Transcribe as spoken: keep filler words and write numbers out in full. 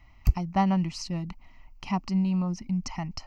I then understood Captain Nemo's intent.